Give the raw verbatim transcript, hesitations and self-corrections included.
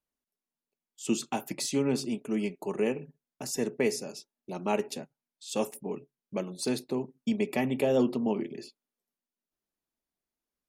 Sus aficiones incluyen correr, hacer pesas, la marcha, softball, baloncesto y mecánica de automóviles.